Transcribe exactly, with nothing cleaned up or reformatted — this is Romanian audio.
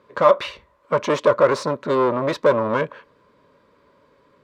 capi, aceștia care sunt numiți pe nume,